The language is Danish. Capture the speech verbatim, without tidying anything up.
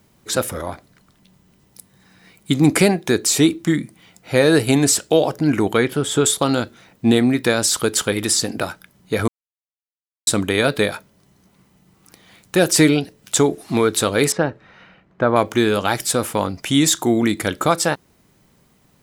seksogfyrre. I den kendte T-by havde hendes orden Loreto-søstrene nemlig deres retrætecenter, ja, som lærer der. Dertil tog Moder Teresa, der var blevet rektor for en pigeskole i Calcutta,